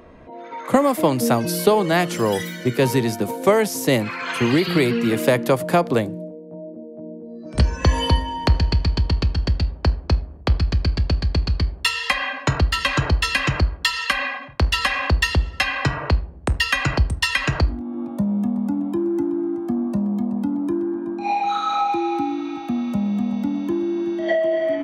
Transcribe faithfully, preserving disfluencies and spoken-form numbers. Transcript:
Chromophone sounds so natural because it is the first synth to recreate the effect of coupling.